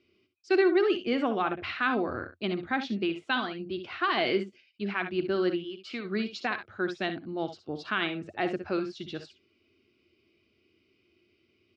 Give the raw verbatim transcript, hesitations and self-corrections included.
So there really is a lot of power in impression-based selling because you have the ability to reach that person multiple times as opposed to just